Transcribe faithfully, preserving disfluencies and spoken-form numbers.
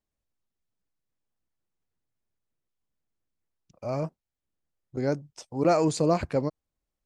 اه بجد، ولا وصلاح كمان.